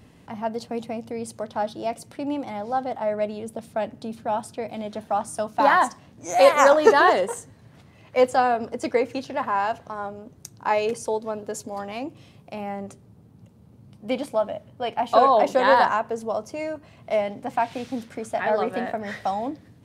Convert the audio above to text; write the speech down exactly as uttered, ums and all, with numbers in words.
I have the twenty twenty-three Sportage E X Premium, and I love it. I already use the front defroster, and it defrosts so fast. Yeah, yeah. It really does. It's um, it's a great feature to have. Um, I sold one this morning, and they just love it. Like I showed, oh, I showed yeah. her the app as well too, and the fact that you can preset I everything from your phone.